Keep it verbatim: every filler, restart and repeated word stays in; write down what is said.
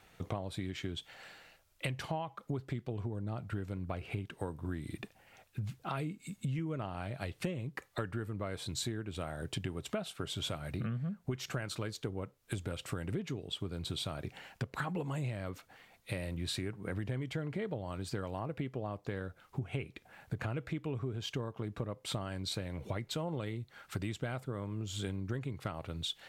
policy issues, and talk with people who are not driven by hate or greed. I, you and I, I think, are driven by a sincere desire to do what's best for society, mm-hmm. which translates to what is best for individuals within society. The problem I have, and you see it every time you turn cable on, is there are a lot of people out there who hate. The kind of people who historically put up signs saying whites only for these bathrooms and drinking fountains,